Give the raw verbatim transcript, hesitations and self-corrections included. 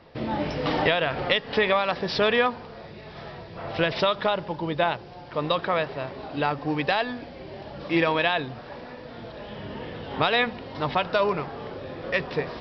Y ahora, este que va al accesorio, flexor carpocubital, con dos cabezas, la cubital y la humeral. ¿Vale? Nos falta uno, este.